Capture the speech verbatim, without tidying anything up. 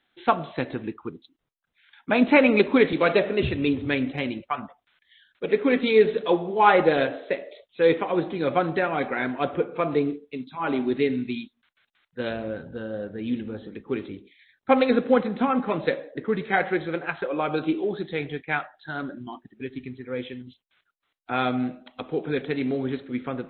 subset of liquidity. Maintaining liquidity, by definition, means maintaining funding. But liquidity is a wider set. So if I was doing a Venn diagram, I'd put funding entirely within the, the, the, the universe of liquidity. Funding is a point-in-time concept. Liquidity characteristics of an asset or liability also take into account term and marketability considerations. Um, a portfolio of ten-year mortgages could be funded